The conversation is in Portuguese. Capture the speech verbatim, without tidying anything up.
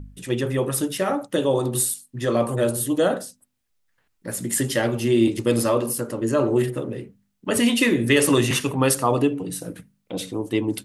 A gente vai de avião para Santiago, pega o ônibus de lá para o resto dos lugares. Né? Se bem que Santiago de, de Buenos Aires né, talvez é longe também. Mas a gente vê essa logística com mais calma depois, sabe? Acho que não tem muito